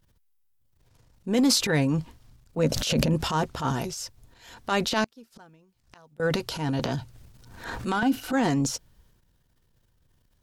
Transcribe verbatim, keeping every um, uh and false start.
Ministering with Chicken Pot Pies by Jackie Fleming, Alberta, Canada. My friends,